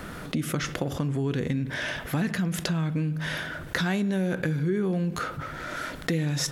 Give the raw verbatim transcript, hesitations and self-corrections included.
die versprochen wurde in Wahlkampftagen, keine Erhöhung des